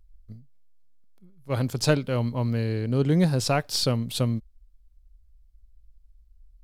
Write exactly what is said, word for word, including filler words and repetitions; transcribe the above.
hvor han fortalte om, om øh, noget Lynge havde sagt, som, som